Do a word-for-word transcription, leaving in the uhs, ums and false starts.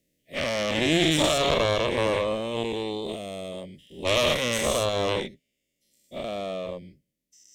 Um, um, left side. Um,